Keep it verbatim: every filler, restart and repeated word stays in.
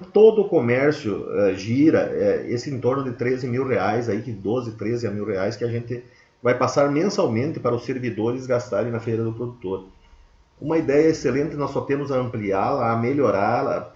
todo o comércio uh, gira uh, esse em torno de treze mil reais, aí, de doze, treze mil reais que a gente vai passar mensalmente para os servidores gastarem na feira do produtor. Uma ideia excelente, nós só temos a ampliá-la, a melhorá-la,